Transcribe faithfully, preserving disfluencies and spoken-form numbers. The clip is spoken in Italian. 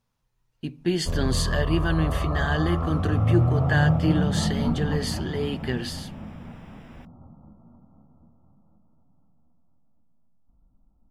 I Pistons arrivano in finale contro i più quotati Los Angeles Lakers.